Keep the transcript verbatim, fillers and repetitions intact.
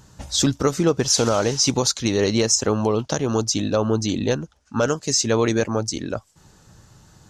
Sul profilo personale si può scrivere di essere un volontario Mozilla o Mozillian, ma non che si lavori per Mozilla.